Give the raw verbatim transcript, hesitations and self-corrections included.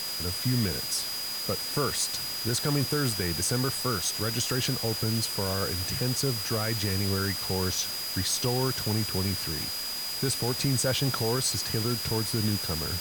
in a few minutes. But first, this coming Thursday, December first, registration opens for our intensive Dry January course, Restore twenty twenty-three. This fourteen-session course is tailored towards the newcomer,